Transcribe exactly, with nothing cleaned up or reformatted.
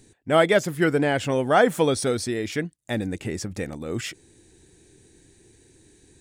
Now, I guess if you're the National Rifle Association, and in the case of Dana Loesch,